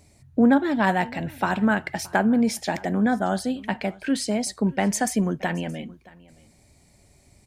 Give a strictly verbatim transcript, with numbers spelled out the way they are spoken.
Una vegada que el fàrmac està administrat en una dosi, aquest procés compensa simultàniament.